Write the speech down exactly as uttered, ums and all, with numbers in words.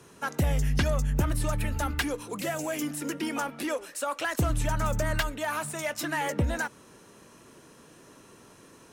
Yo, I'm to a trent and pure. Again, waiting to me, demon pure. So, client on to you, I know, bear long, yeah, I say, a china, and then I.